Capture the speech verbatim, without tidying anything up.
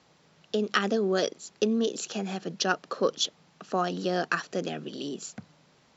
In other words inmates can have A job coach for A year after their release